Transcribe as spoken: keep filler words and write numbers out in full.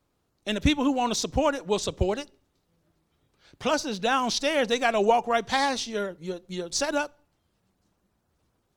And the people who want to support it will support it. Plus, it's downstairs. They got to walk right past your, your, your setup.